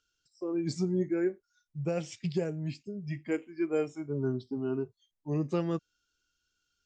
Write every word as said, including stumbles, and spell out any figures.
Sonra yüzümü yıkayıp derse gelmiştim. Dikkatlice dersi dinlemiştim yani. Unutamadım.